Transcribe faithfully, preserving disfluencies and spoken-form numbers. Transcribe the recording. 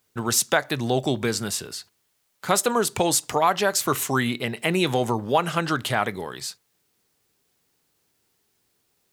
and respected local businesses. Customers post projects for free in any of over one hundred categories.